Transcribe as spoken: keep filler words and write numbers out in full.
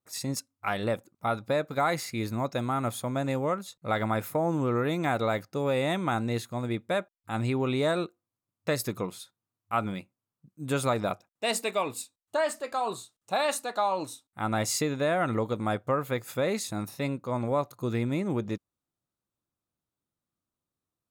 since I left. But Pep, guys, he is not a man of so many words. Like, my phone will ring at like two a.m. and it's gonna be Pep, and he will yell testicles at me. Just like that. Testicles! Testicles! Testicles! And I sit there and look at my perfect face and think on what could he mean with the